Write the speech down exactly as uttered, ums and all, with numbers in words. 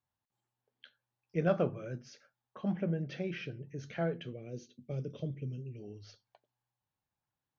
In other words, complementation is characterized by the complement laws.